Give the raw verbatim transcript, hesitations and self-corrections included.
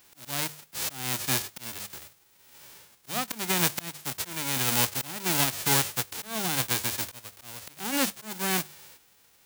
life sciences industry. Welcome again, and thanks for tuning into the most widely watched source for Carolina business and public policy. On this program,